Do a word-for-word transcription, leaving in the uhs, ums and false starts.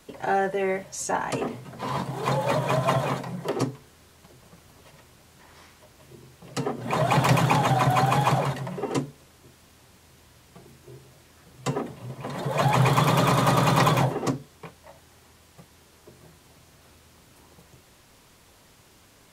The other side.